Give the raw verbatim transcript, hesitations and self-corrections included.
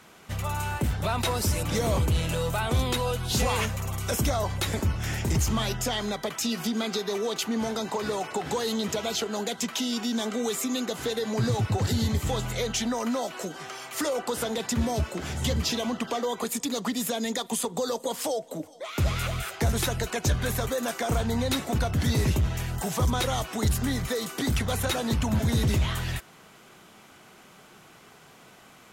Let's go. It's my time na pa T V manje they watch me monga nkoloko. Going international ngati kidi na nguwe sininga fere muloko. Iyi ni first entry no noku. Flow ko sangati moku. Game chira muntu palo kwa sitinga gwidizane nga kusogolo kwa foku. Kalushaka kachapesa vena karani ngeni kukapiri. Kuva marapu it's me they pick basala ni tumwili.